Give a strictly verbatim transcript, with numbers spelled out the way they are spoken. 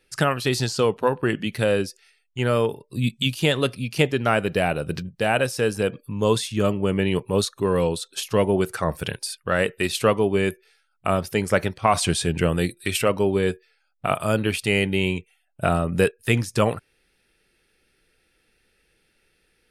this conversation is so appropriate because, you know, you, you can't look, you can't deny the data. The d- data says that most young women, you know, most girls struggle with confidence, right? They struggle with uh, things like imposter syndrome. They they struggle with uh, understanding um, that things don't